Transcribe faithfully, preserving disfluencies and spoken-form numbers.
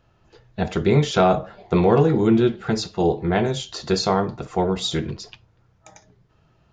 After being shot, the mortally wounded principal managed to disarm the former student.